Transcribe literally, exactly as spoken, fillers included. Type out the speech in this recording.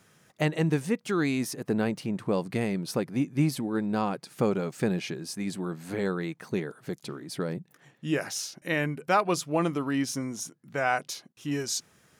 And and the victories at the nineteen twelve games, like the, these were not photo finishes. These were very clear victories, right? Yes. And that was one of the reasons that he is